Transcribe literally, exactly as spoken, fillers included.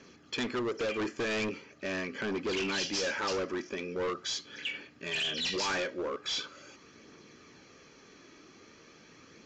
tinker with everything and kind of get an idea how everything works and why it works.